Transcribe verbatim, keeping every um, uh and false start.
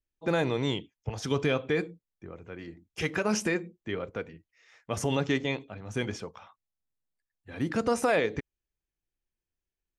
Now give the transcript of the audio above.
ってないのに、この仕事やってって言われたり、結果出してって言われたり、まあそんな経験ありませんでしょうか。やり方さえ